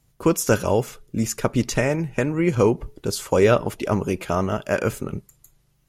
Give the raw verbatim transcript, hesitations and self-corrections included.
Kurz darauf ließ Kapitän Henry Hope das Feuer auf die Amerikaner eröffnen.